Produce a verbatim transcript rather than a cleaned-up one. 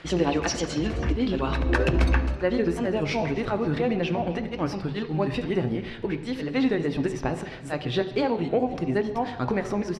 Mission des radios associatives des Pays de la Loire. La ville de Saint-Nazaire change. Des travaux de réaménagement ont débuté dans le centre-ville au mois de février dernier. Objectif, la végétalisation des espaces. Sac, Jacques et Amaury ont rencontré des habitants, un commerçant mais aussi